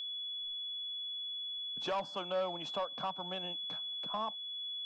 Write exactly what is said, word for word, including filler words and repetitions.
But you also know when you start complimenting, comp